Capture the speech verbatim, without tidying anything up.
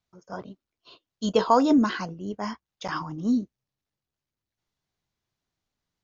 داریم، ایده های محلی و جهانی.